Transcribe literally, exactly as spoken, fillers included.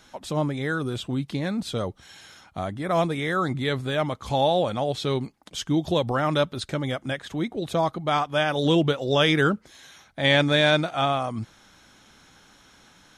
It's on the air this weekend, so uh, get on the air and give them a call. And also, School Club Roundup is coming up next week. We'll talk about that a little bit later. And then um,